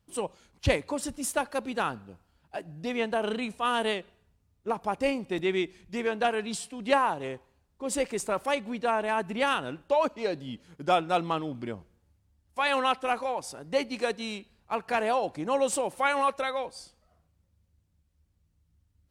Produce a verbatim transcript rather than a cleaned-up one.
So, cioè, cosa ti sta capitando? Eh, devi andare a rifare la patente, devi, devi andare a ristudiare. Cos'è che sta? Fai guidare Adriana, togliti dal, dal manubrio. Fai un'altra cosa, dedicati al karaoke, non lo so, fai un'altra cosa.